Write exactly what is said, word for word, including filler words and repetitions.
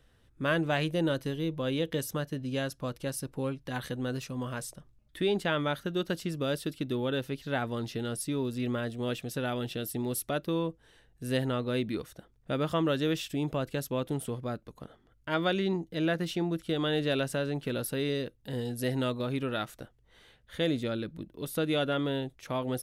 من وحید ناطقی با یه قسمت دیگه از پادکست پولک در خدمت شما هستم. توی این چند وقته دو تا چیز باعث شد که دوباره فکر روانشناسی و زیر مجموعه‌اش مثل روانشناسی مثبت و ذهن آگاهی بیفتم و بخوام راجبش تو این پادکست باهاتون صحبت بکنم. اولین علتش این بود که من یه جلسه از این کلاس‌های ذهن آگاهی رو رفتم. خیلی جالب بود. استاد یادم چاق مثل